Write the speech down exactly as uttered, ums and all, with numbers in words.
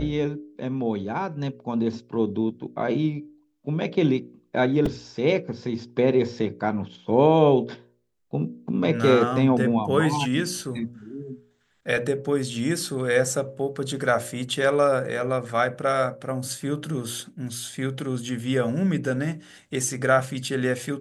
aí ele é molhado, né? Quando esse produto, aí como é que ele, aí ele seca? Você espera ele secar no sol? Como, como é que é? Tem Não, alguma depois máquina? disso, é depois disso, essa polpa de grafite ela, ela vai para para uns filtros, uns filtros de via úmida, né? Esse grafite ele é